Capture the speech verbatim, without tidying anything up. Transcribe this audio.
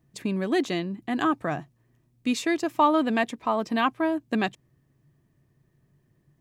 between religion and opera. Be sure to follow the Metropolitan Opera, the Met-